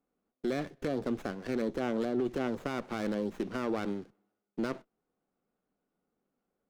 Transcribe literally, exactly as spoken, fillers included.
และแจ้งคำสั่งให้นายจ้างและลูกจ้างทราบภายในสิบห้าวันนับ